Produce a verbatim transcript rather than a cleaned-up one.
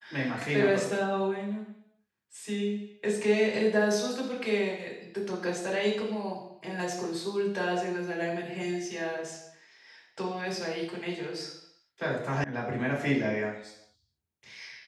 Me imagino, Pero ha por estado bueno. Sí, es que, eh, da susto porque te toca estar ahí como en las consultas, en la sala de emergencias, todo eso ahí con ellos. claro, estás en la primera fila, digamos.